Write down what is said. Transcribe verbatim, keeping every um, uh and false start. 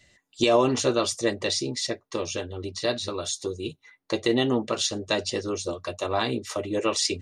Hi ha onze dels trenta-cinc sectors analitzats a l'estudi que tenen un percentatge d'ús del català inferior al cinc per cent.